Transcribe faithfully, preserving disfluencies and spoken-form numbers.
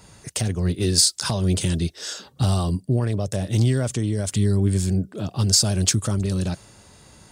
category is Halloween candy. Um, warning about that. And year after year after year, we've even uh, on the site on true crime daily dot com